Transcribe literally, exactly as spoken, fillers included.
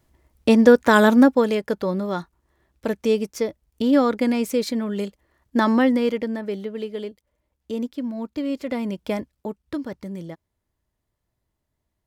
എന്തോ തളർന്ന പോലെയൊക്കെ തോന്നുവാ. പ്രത്യേകിച്ച് ഈ ഓർഗനൈസേഷനുള്ളിൽ നമ്മൾ നേരിടുന്ന വെല്ലുവിളികളിൽ എനിക്ക് മോട്ടിവേറ്റഡ് ആയി നിക്കാൻ ഒട്ടും പറ്റുന്നില്ല.